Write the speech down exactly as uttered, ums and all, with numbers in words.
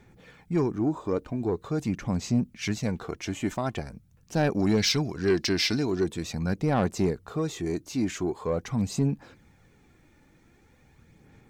又如何通过科技创新实现可持续发展？在五月十五日至十六日举行的第二届科学技术和创新